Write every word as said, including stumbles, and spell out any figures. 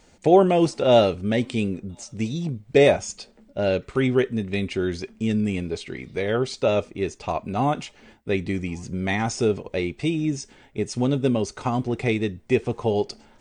foremost of making the best uh, pre-written adventures in the industry. Their stuff is top-notch. They do these massive A Ps. It's one of the most complicated, difficult,